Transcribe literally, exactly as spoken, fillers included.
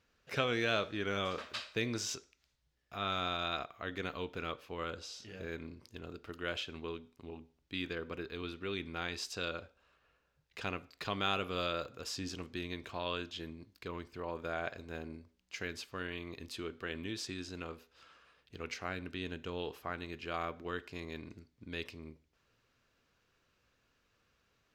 coming up, you know, things uh, are going to open up for us, yeah. and, you know, the progression will, will be there. But it, it was really nice to kind of come out of a, a season of being in college and going through all that, and then transferring into a brand new season of, you know, trying to be an adult, finding a job, working, and making